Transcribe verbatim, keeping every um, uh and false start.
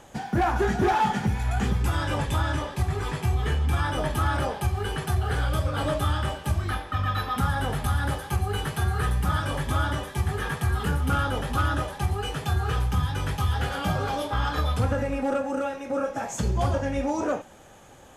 Mano, mano, mano, mano, mano, mano, mano, mano, mano, mano, mano, mano. Montate mi burro, burro, en mi burro taxi. Montate mi burro.